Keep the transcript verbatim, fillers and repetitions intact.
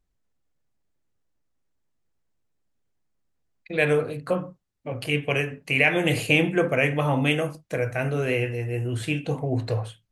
Claro, eh, co- ok, por, tirame un ejemplo para ir más o menos tratando de, de deducir tus gustos.